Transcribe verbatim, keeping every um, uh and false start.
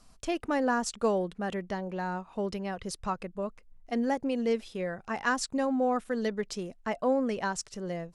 "Take my last gold," muttered Danglars, holding out his pocketbook, "and let me live here. I ask no more for liberty. I only ask to live."